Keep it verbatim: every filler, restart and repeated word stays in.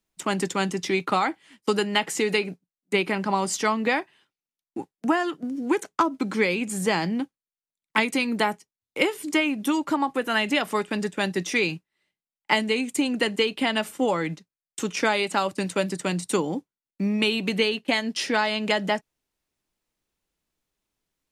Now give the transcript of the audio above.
twenty twenty-three car, so the next year they they can come out stronger. Well, with upgrades, then I think that if they do come up with an idea for twenty twenty-three and they think that they can afford to try it out in twenty twenty-two, maybe they can try and get that